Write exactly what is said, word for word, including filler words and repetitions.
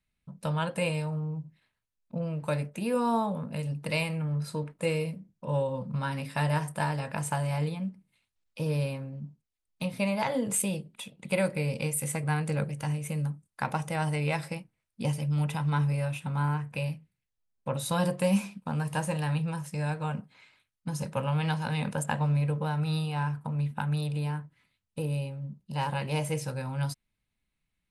Tomarte un, un colectivo, el tren, un subte o manejar hasta la casa de alguien. Eh, en general, sí, yo creo que es exactamente lo que estás diciendo. Capaz te vas de viaje y haces muchas más videollamadas que, por suerte, cuando estás en la misma ciudad con, no sé, por lo menos a mí me pasa con mi grupo de amigas, con mi familia. Eh, la realidad es eso, que uno